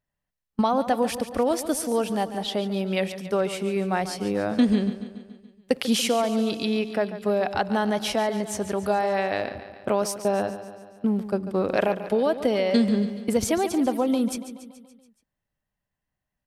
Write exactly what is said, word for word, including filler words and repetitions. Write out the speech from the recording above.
Мало того, что просто сложные отношения между дочерью и матерью, mm-hmm. так еще они и как бы одна начальница, другая просто, ну, как бы работает. Mm-hmm. И за всем этим довольно интересно.